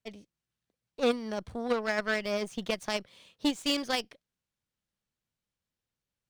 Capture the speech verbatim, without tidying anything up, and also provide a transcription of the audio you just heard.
in the pool or wherever it is. He gets hype. He seems like